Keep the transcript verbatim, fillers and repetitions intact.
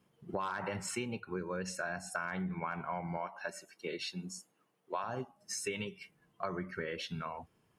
Wide and scenic rivers are assigned one or more classifications: wild, scenic, or recreational.